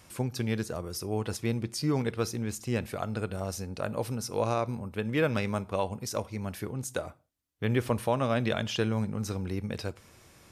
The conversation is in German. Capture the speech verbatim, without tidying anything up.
funktioniert es aber so, dass wir in Beziehungen etwas investieren, für andere da sind, ein offenes Ohr haben und wenn wir dann mal jemanden brauchen, ist auch jemand für uns da. Wenn wir von vornherein die Einstellung in unserem Leben etablieren,